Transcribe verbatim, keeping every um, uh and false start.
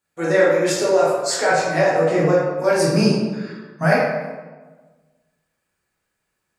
We're there, but you're still left scratching your head. Okay, what, what does it mean, right?